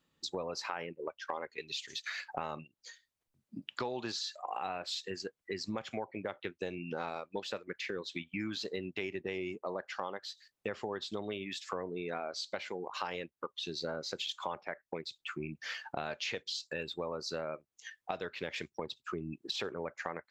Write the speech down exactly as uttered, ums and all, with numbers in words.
as well as high-end electronic industries. Um, Gold is uh, is is much more conductive than uh, most other materials we use in day-to-day electronics. Therefore, it's normally used for only uh, special high-end purposes, uh, such as contact points between uh, chips, as well as uh, other connection points between certain electronic